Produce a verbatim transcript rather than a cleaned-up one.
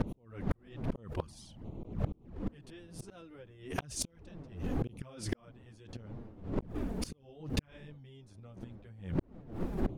for a great purpose. It is already a certainty because God is eternal, so time means nothing to him.